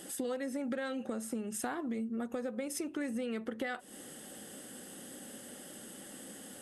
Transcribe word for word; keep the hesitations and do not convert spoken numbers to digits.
flores em branco, assim, sabe? Uma coisa bem simplesinha, porque